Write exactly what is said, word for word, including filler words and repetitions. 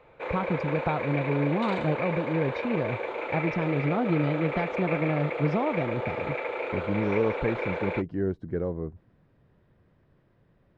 pocket to whip out whenever we want, like, oh, but you're a cheater. Every time there's an argument, like, that's never going to resolve anything. If you need a little patience, it'll take years to get over.